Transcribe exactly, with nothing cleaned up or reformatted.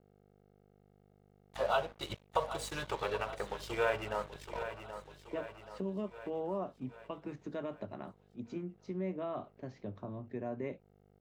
あれって一泊するとかじゃなくてもう日帰りなんですか？いや、小学校は一泊二日だったかな。一日目が確か鎌倉で、